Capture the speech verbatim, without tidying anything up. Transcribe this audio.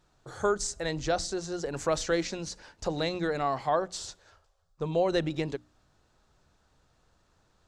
hurts and injustices and frustrations to linger in our hearts, the more they begin to